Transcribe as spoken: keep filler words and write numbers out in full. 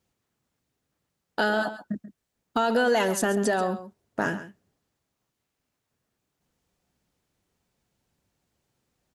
呃，花个两三周吧。